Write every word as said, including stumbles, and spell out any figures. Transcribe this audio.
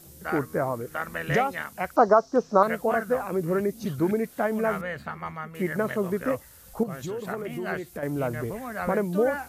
করতে হবে। জাস্ট একটা গাছকে স্নান করাতে আমি ধরে নিচ্ছি দু মিনিট টাইম লাগবে, কীটনাশক দিতে খুব জোর হলে দু মিনিট টাইম লাগবে। মানে মোট